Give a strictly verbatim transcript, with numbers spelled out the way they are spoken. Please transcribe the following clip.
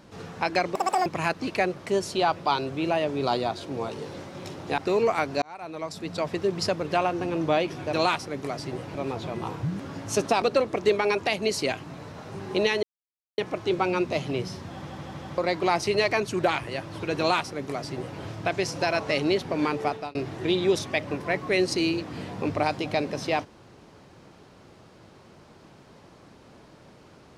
agar memperhatikan kesiapan wilayah-wilayah semuanya. Ya, betul agar analog switch off itu bisa berjalan dengan baik dan jelas regulasinya internasional. Secara betul pertimbangan teknis ya. Ini hanya pertimbangan teknis. Regulasinya kan sudah ya, sudah jelas regulasinya. Tapi secara teknis pemanfaatan reuse spektrum frekuensi, memperhatikan kesiapan